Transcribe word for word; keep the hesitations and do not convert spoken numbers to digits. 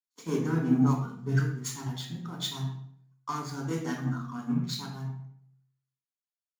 تعدادی نام به روی سرش می‌پاشد، آزاده درون خانه می‌شود.